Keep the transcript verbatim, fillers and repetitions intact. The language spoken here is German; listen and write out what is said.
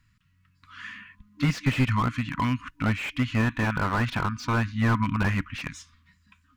Dies geschieht häufig auch durch Stiche, deren erreichte Anzahl hier aber unerheblich ist.